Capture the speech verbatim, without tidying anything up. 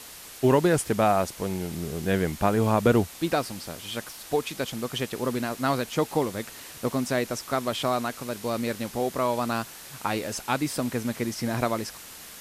Urobia z teba aspoň, neviem, Paliho Haberu? Pýtal som sa, že však s počítačom dokážete urobiť na, naozaj čokoľvek. Dokonca aj tá skladba Šala nakladať bola mierne poupravovaná. Aj s Addisom, keď sme kedysi nahrávali